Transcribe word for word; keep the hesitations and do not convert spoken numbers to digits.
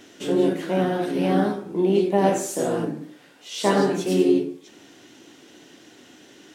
Je ne crains rien ni personne. Shanti.